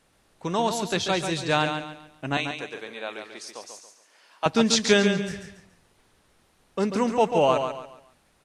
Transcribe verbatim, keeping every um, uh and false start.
cu nouă sute șaizeci de ani înainte de venirea lui Hristos. Atunci când, într-un popor,